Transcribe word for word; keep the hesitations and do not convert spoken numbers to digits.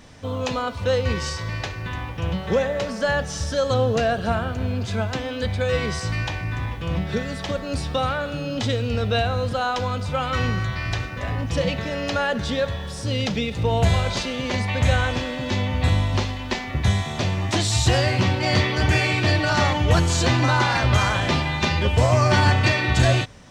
Over my face, where's that silhouette I'm trying to trace? Who's putting sponge in the bells I once rung and taking my gypsy before she's begun to sing in the meaning of what's in my mind before I can take